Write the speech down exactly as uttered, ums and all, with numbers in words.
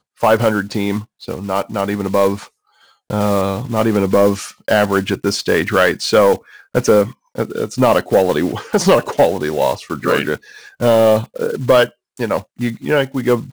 five hundred team, so not not even above uh, not even above average at this stage, right? So that's a that's not a quality that's not a quality loss for Georgia. Right. Uh, but you know, you, you know, like we go